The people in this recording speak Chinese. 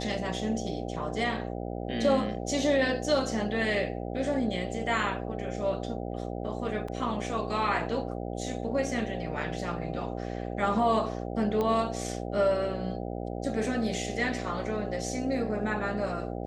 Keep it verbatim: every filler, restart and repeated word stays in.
一下身体条件。就其实自由潜队，比如说你年纪大，或者说或者胖瘦高矮都其实不会限制你玩这项运动。然后很多，嗯、呃，就比如说你时间长了之后，你的心率会慢慢的